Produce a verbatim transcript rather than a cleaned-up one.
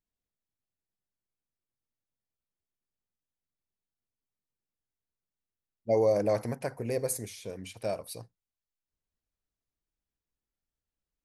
لو لو اعتمدت على الكلية بس مش مش هتعرف، صح؟